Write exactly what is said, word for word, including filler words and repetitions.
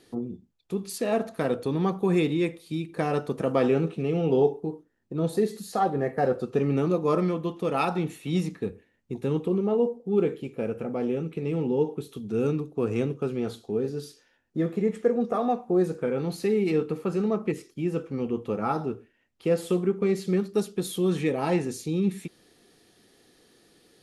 Tudo certo, cara. Tô numa correria aqui, cara. Tô trabalhando que nem um louco. E não sei se tu sabe, né, cara? Eu tô terminando agora o meu doutorado em física. Então eu tô numa loucura aqui, cara. Trabalhando que nem um louco, estudando, correndo com as minhas coisas. E eu queria te perguntar uma coisa, cara. Eu não sei, eu tô fazendo uma pesquisa pro meu doutorado que é sobre o conhecimento das pessoas gerais, assim,